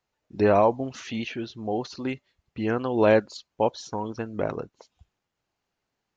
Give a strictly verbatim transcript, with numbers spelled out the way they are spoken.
The album features mostly piano-led pop songs and ballads.